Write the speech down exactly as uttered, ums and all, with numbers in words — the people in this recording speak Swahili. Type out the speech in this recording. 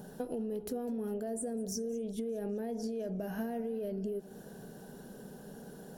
umetoa mwangaza mzuri juu ya maji ya bahari yaliyo